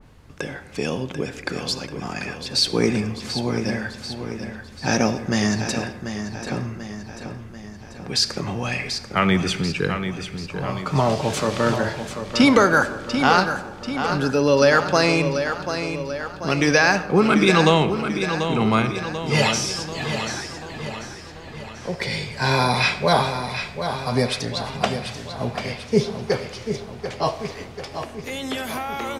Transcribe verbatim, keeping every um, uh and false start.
They're filled with girls like Maya, just waiting for their adult man to come whisk them away. I don't need this from you, Jay. I don't need this from you, Jay. Oh, come on, we'll go for a burger. Team burger. Team burger. Team burger. Under the little airplane. Airplane. Want to do that? I wouldn't mind being alone. Wouldn't mind being alone. You don't mind? Yes. Yes. Okay. Uh, well, well, I'll be upstairs. I'll be upstairs. Okay. Okay. In your heart.